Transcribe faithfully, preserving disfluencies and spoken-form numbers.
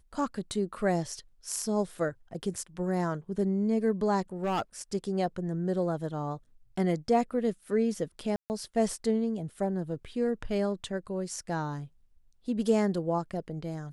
cockatoo crest, sulphur against brown, with a nigger-black rock sticking up in the middle of it all, and a decorative frieze of camels festooning in front of a pure pale turquoise sky. He began to walk up and down.